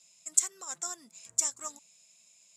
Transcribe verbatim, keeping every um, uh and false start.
ชั้นม.ต้นจากโรง